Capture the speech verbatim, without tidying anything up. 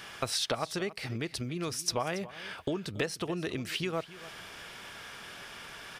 Startweg mit minus zwei und beste Runde im Vierer.